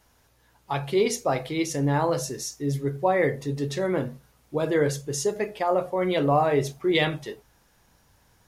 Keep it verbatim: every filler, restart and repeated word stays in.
A case-by-case analysis is required to determine whether a specific California law is preempted.